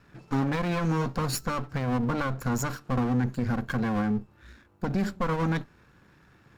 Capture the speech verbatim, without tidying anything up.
امیر یم او تاسو ته په یوه بله تازه خپرونه کې هرکلی وایم. په دې خپرونه